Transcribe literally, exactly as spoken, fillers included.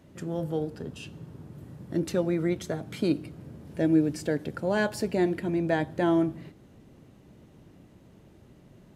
dual voltage until we reach that peak. Then we would start to collapse again, coming back down.